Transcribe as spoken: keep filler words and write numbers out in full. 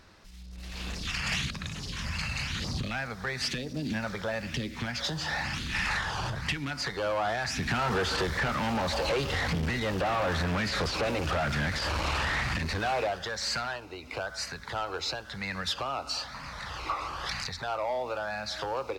Well, I have a brief statement, and then I'll be glad to take questions. Two months ago, I asked the Congress to cut almost eight billion dollars in wasteful spending projects. And tonight, I've just signed the cuts that Congress sent to me in response. It's not all that I asked for, but